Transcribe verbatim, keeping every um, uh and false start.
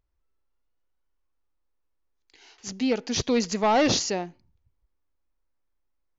сбер ты что издеваешься